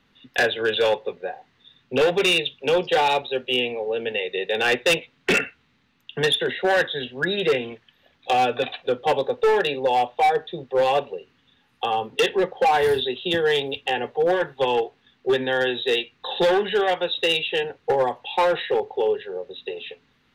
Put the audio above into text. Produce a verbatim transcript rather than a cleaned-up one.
as a result of that. Nobody's, no jobs are being eliminated, and I think Mister Schwartz is reading uh, the, the public authority law far too broadly. Um, it requires a hearing and a board vote when there is a closure of a station or a partial closure of a station.